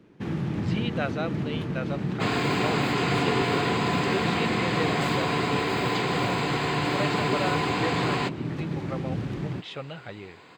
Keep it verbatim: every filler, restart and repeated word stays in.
जि दाजाब नै दाजाब थाम फरायसाफोरा बे डिग्री प्रग्रामाव मुं थिसननो हायो।